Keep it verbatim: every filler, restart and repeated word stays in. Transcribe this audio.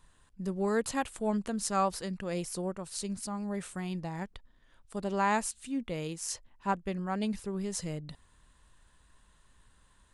The words had formed themselves into a sort of sing-song refrain that, for the last few days, had been running through his head.